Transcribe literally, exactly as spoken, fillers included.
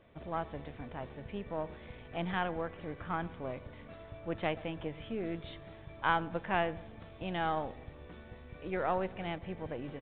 with lots of different types of people, and how to work through conflict, which I think is huge, um, because, you know, you're always going to have people that you just